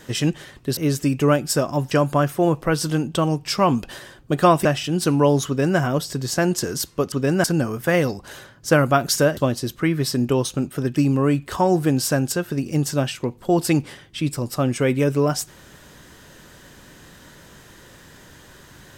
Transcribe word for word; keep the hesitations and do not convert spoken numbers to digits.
This is the director of job by former President Donald Trump. McCarthy sessions and roles within the House to dissenters, but within that to no avail. Sarah Baxter, despite his previous endorsement for the Marie Colvin Centre for the International Reporting, she told Times Radio the last